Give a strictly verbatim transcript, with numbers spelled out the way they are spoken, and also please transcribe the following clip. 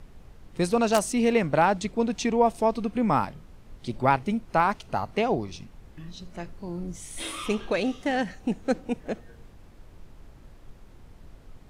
fez Dona Jaci relembrar de quando tirou a foto do primário, que guarda intacta até hoje. Já está com uns cinquenta.